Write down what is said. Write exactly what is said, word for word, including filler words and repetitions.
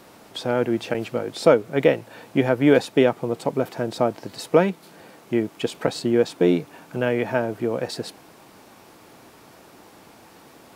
So how do we change modes? So again, you have U S B up on the top left hand side of the display. You just press the U S B and now you have your S S